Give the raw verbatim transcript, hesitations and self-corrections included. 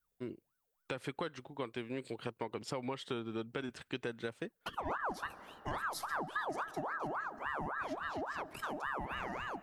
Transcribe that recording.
Hmm. T'as fait quoi du coup quand t'es venu concrètement comme ça? Au moins je te donne pas des trucs que t'as déjà fait.